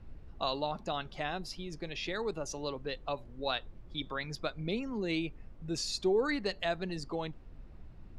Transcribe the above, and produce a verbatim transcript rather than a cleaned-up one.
uh, Locked On Cavs. He's going to share with us a little bit of what he brings, but mainly the story that Evan is going